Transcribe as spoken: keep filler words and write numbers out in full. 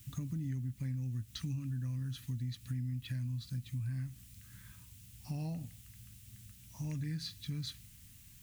company, you'll be paying over two hundred dollars for these premium channels that you have. All, all this just